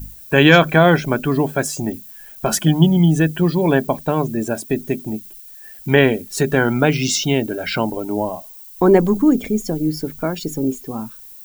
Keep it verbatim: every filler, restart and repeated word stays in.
D'ailleurs, Cage m'a toujours fasciné, parce qu'il minimisait toujours l'importance des aspects techniques. Mais c'était un magicien de la chambre noire. On a beaucoup écrit sur Yusuf Karsh et son histoire.